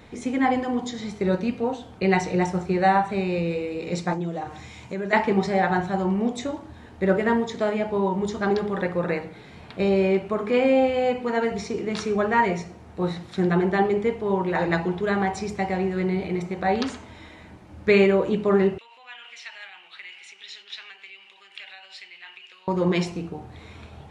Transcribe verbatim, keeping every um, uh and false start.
Siguen habiendo muchos estereotipos en la, en la sociedad eh, española. Es verdad que hemos avanzado mucho, pero queda mucho todavía por, mucho camino por recorrer. Eh, ¿Por qué puede haber desigualdades? Pues fundamentalmente por la, la cultura machista que ha habido en, en este país, pero y por el poco valor que se ha dado a las mujeres, que siempre se nos han mantenido un poco encerrados en el ámbito doméstico.